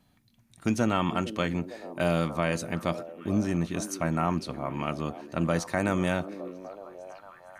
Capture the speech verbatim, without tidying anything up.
Künstlernamen ansprechen, äh, weil es einfach unsinnig ist, zwei Namen zu haben. Also dann weiß keiner mehr,